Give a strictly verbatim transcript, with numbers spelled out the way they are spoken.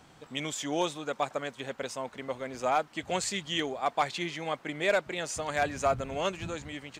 minucioso do Departamento de Repressão ao Crime Organizado, que conseguiu, a partir de uma primeira apreensão realizada no ano de dois mil e vinte e